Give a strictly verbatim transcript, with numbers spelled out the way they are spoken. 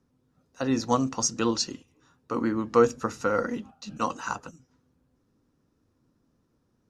That is one possibility, but we would both prefer it did not happen.